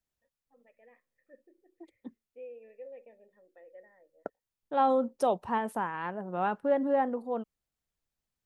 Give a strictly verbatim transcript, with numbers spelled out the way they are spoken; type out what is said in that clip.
ทำไปก็ได้จริงมันก็เลยกลายเป็นทำไปก็ได้อย่างเงี้ยค่ะเราจบภาษาแต่แบบว่าเพื่อนเพื่อนทุกคน